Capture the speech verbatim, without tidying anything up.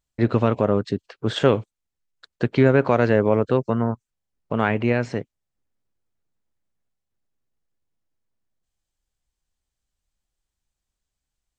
Recover করা উচিত, বুঝছো? তো কিভাবে করা যায় বলো তো, কোনো কোনো আইডিয়া আছে?